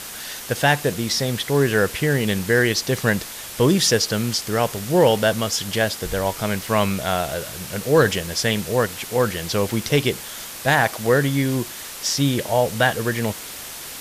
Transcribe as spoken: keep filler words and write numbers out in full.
The fact that these same stories are appearing in various different belief systems throughout the world, that must suggest that they're all coming from uh, an origin, the same or origin. So if we take it back, where do you see all that original